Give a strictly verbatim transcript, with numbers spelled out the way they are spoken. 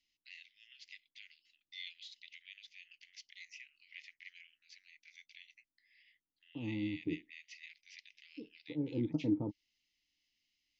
Hay algunos que, claro, digamos que yo menos que no tengo experiencia, ofrecen primero unas semanitas de training, como de, Ah, de, sí. de enseñarte a hacer el trabajo más de El, el, fa- mejor dicho. el